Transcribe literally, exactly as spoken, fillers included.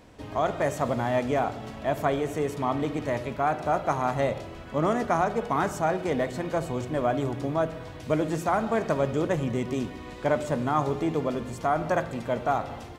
और पैसा बनाया गया। एफ आई ए से इस मामले की तहकीकात का कहा है। उन्होंने कहा कि पाँच साल के इलेक्शन का सोचने वाली हुकूमत बलूचिस्तान पर तवज्जो नहीं देती। करप्शन ना होती तो बलूचिस्तान तरक्की करता।